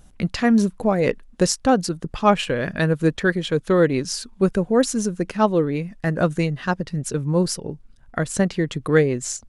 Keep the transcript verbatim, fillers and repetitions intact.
In times of quiet, the studs of the Pasha and of the Turkish authorities, with the horses of the cavalry and of the inhabitants of Mosul, are sent here to graze.